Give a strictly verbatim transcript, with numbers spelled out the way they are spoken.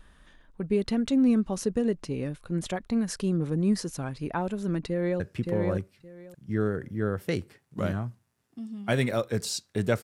would be attempting the impossibility of constructing a scheme of a new society out of the material. People material, like, material. you're you're a fake, right? You know? Mm-hmm. I think it's it definitely.